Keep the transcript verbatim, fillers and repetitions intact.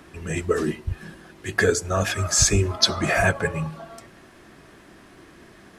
Maybury because nothing seemed to be happening.